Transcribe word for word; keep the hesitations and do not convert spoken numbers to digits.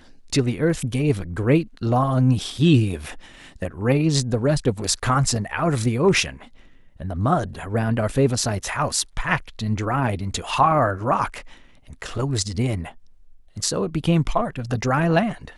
till the earth gave a great long heave that raised the rest of Wisconsin out of the ocean, and the mud around our Favosite's house packed and dried into hard rock and closed it in, and so it became part of the dry land.